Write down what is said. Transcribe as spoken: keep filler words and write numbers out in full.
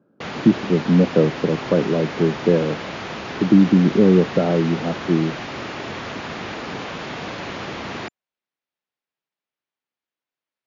pieces of mythos that I quite like. Is there, to be the Iliasai, you have to